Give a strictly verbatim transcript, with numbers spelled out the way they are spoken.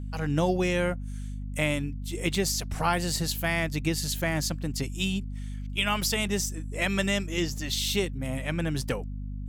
out of nowhere, and it just surprises his fans. It gives his fans something to eat. You know what I'm saying? This Eminem is the shit, man. Eminem is dope.